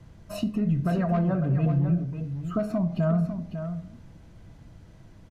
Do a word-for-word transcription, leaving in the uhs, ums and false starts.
Cité du Palais Royal de Bellevue, soixante-quinze,